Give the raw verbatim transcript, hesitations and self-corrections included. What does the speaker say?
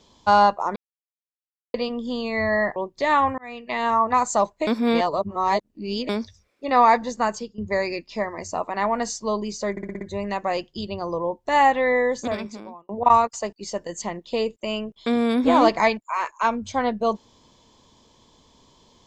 up. I'm sitting here, a little down right now. Not self-pity, mm-hmm. I love my weed. Mm-hmm. You know, I'm just not taking very good care of myself. And I want to slowly start doing that by like eating a little better, starting mm-hmm. to go on walks, like you said, the ten K thing. Mm-hmm. Yeah, like I, I, I'm trying to build